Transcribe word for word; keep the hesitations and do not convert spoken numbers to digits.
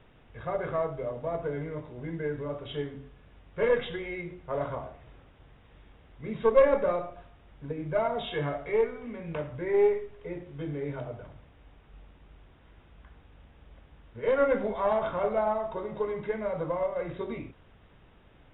אחד אחד בארבעת הימים הקרובים בעזרת השם. פרק שביעי, הלכה. מיסודי הדת, לידע שהאל מנבא את בני האדם. ואין הנבואה חלה, קודם כל אם כן הדבר היסודי.